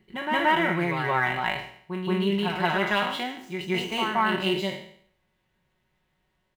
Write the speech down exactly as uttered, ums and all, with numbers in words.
No matter, no matter where you are in life, when you, when you need coverage options, your State Farm agent